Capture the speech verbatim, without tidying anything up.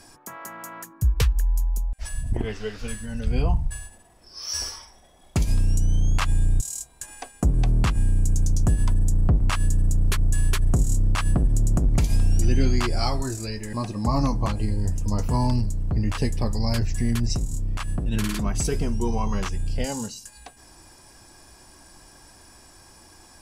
You guys ready for the grand reveal? Literally hours later, I'm onto the monopod here for my phone. I can do TikTok live streams. And then my second boom armor has a camera.